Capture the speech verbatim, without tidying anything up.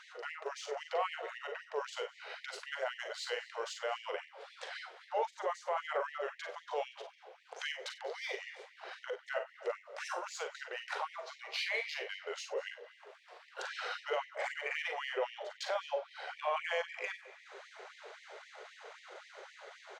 when the person we die and being a new person doesn't mean having the same personality. Most of us find it a rather difficult thing to believe that, that the person can be constantly changing in this way without having any way at all to tell. Uh, and it